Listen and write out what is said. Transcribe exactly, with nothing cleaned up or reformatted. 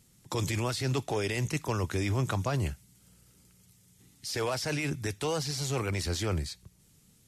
continúa siendo coherente con lo que dijo en campaña. Se va a salir de todas esas organizaciones